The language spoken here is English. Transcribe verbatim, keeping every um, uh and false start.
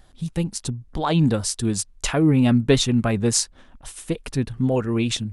He thinks to blind us to his towering ambition by this affected moderation.